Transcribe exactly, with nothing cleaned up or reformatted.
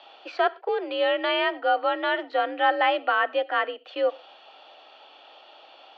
परिषदको निर्णय गभर्नर जनरललाई बाध्यकारी थियो।